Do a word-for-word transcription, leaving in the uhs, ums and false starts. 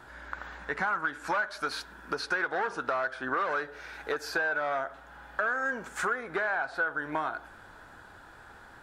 It kind of reflects this, the state of orthodoxy, really. It said, uh, earn free gas every month.